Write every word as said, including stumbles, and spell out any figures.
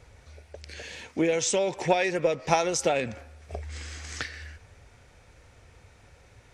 We are so quiet about Palestine.